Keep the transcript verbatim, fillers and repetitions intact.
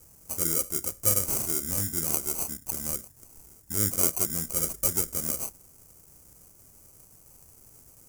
Saját üründő áldott meg, munkálkodjunk el az egyetemet.